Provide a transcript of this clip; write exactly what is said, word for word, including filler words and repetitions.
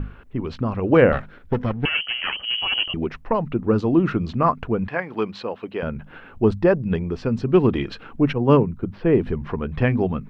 He was not aware that the which prompted resolutions not to entangle himself again was deadening the sensibilities which alone could save him from entanglement.